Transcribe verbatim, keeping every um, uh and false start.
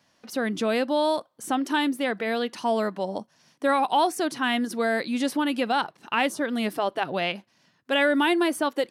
are enjoyable. Sometimes they are barely tolerable. There are also times where you just want to give up. I certainly have felt that way. But I remind myself that